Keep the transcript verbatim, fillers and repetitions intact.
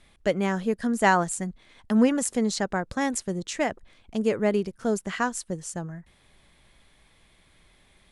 But now here comes Allison, and we must finish up our plans for the trip and get ready to close the house for the summer.